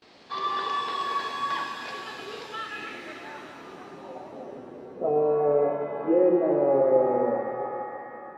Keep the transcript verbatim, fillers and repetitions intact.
Uh, yeah, no.